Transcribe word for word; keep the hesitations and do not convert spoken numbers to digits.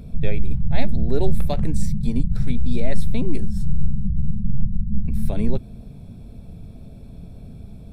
Lady. I have little fucking skinny creepy ass fingers. And funny look.